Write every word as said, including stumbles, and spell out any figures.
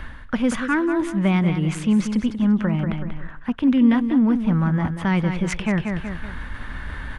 But his harmless vanity seems to be inbred. I can do nothing with him on that side of his character.